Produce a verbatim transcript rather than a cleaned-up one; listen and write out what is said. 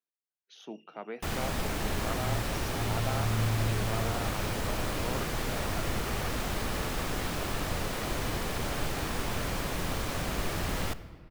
su cabeza empujada, sanada, llevada al gobernador y a la